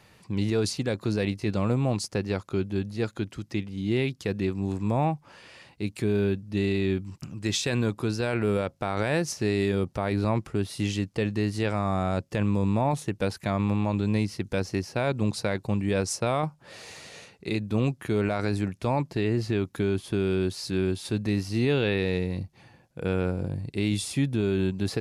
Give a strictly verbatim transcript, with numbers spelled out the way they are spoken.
Mais il y a aussi la causalité dans le monde, c'est-à-dire que de dire que tout est lié, qu'il y a des mouvements et que des, des chaînes causales apparaissent. Et euh, par exemple, si j'ai tel désir à tel moment, c'est parce qu'à un moment donné, il s'est passé ça, donc ça a conduit à ça. Et donc, euh, la résultante est que ce, ce, ce désir est, euh, est issu de, de cette